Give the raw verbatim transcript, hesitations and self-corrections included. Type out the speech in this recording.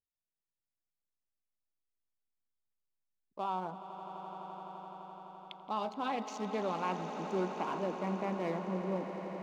哇哇，我超爱吃这种辣子鸡，就是炸的干干的，然后用